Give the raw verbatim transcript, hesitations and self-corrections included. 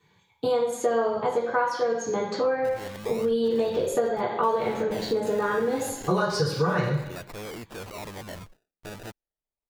And so, as a Crossroads mentor, we make it so that all their information is anonymous. Alexis, Ryan.